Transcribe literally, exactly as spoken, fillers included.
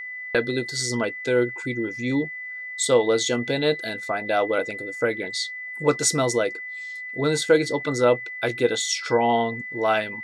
I believe this is my third Creed review, so let's jump in it and find out what I think of the fragrance. What this smells like. When this fragrance opens up, I get a strong lime